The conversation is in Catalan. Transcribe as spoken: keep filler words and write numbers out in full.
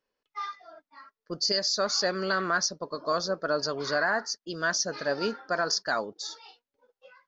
Potser açò sembla massa poca cosa per als agosarats i massa atrevit per als cauts.